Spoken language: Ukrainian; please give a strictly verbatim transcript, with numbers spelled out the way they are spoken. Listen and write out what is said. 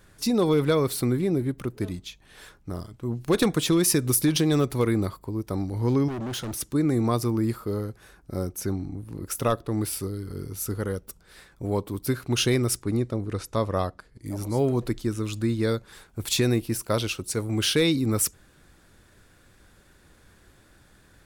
Постійно виявляли все нові нові протиріччя. Потім почалися дослідження на тваринах, коли там голили мишам спини і мазали їх цим екстрактом із сигарет. От, у цих мишей на спині там виростав рак. І знову таки завжди є вчений, який скаже, що це в мишей і на спині.